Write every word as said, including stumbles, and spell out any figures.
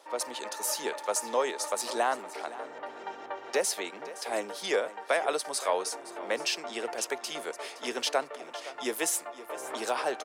was mich interessiert, was neu ist, was ich lernen kann. Deswegen teilen hier bei Alles muss raus Menschen ihre Perspektive, ihren Standpunkt, ihr Wissen, ihre Haltung.